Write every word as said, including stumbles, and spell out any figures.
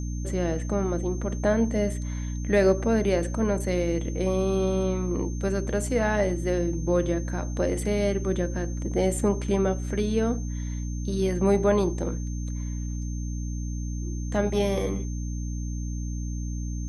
ciudades como más importantes. Luego podrías conocer em, pues otras ciudades de Boyacá. Puede ser, Boyacá es un clima frío y es muy bonito. También